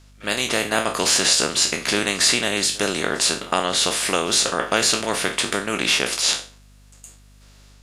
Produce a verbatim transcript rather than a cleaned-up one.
Many dynamical systems, including Sinae's billiards and Anosov flows, are isomorphic to Bernoulli shifts.